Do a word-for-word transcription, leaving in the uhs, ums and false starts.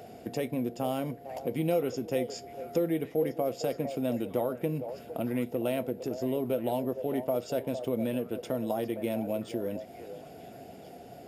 You're taking the time. If you notice, it takes thirty to forty-five seconds for them to darken. Underneath the lamp, it takes a little bit longer, forty-five seconds to a minute to turn light again once you're in.